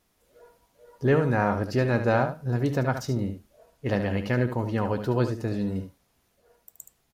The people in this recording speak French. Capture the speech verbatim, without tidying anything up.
Leonard Giannadas l'invite à Martigny, et l'Américain le convie en retour aux États-Unis.